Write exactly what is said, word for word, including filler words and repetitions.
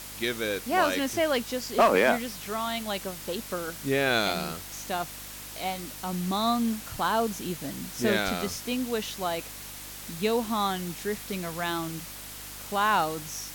give it. Yeah, like, I was gonna say like just oh, yeah. you're just drawing like a vapor. Yeah. And stuff, and among clouds even. So yeah. to distinguish like Johann drifting around clouds